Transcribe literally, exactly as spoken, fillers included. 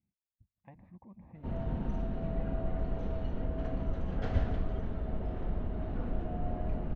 Einflugunfähig.